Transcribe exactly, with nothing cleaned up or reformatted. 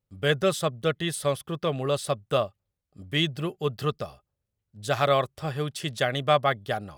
ବେଦ ଶବ୍ଦଟି ସଂସ୍କୃତ ମୂଳ ଶବ୍ଦ 'ବିଦ୍'ରୁ ଉଦ୍ଧୃତ, ଯାହାର ଅର୍ଥ ହେଉଛି ଜାଣିବା ବା ଜ୍ଞାନ ।